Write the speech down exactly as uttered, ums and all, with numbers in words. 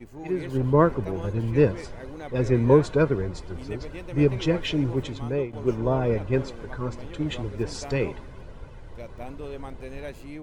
It is remarkable that in this, as in most other instances, the objection which is made would lie against the constitution of this state.